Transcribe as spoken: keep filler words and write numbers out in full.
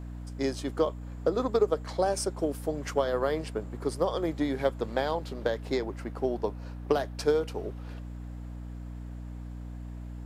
is you've got a little bit of a classical feng shui arrangement, because not only do you have the mountain back here, which we call the black turtle,